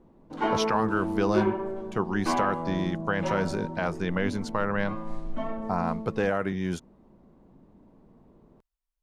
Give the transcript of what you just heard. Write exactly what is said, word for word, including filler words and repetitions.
a stronger villain to restart the franchise as the Amazing Spider-Man, um, but they already used